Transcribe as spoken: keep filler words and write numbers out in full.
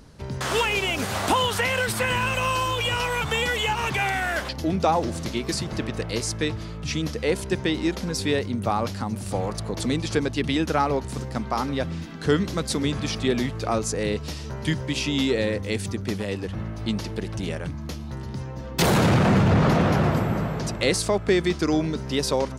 Waiting, pulls Anderson out. Oh, Jaromir Jagr! Und auch auf der Gegenseite bei der S P scheint die F D P irgendwie im Wahlkampf fortzugehen. Zumindest wenn man die Bilder anschaut von der Kampagne, könnte man zumindest die Leute als äh, typische äh, F D P-Wähler interpretieren. Die S V P wiederum, die sorgt